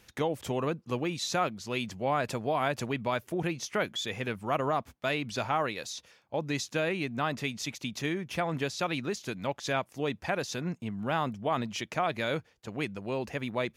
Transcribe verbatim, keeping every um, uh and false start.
golf tournament, Louise Suggs leads wire to wire to win by fourteen strokes ahead of runner-up Babe Zaharias. On this day in nineteen sixty-two, challenger Sonny Liston knocks out Floyd Patterson in round one in Chicago to win the World Heavyweight